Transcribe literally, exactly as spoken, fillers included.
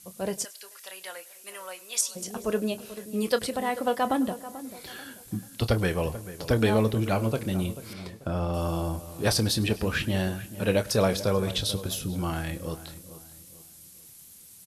receptu, který dali minulý měsíc a podobně. Mně to připadá jako velká banda. To tak bývalo. To tak bývalo, to už dávno tak není. Uh, já si myslím, že plošně redakce lifestyleových časopisů mají od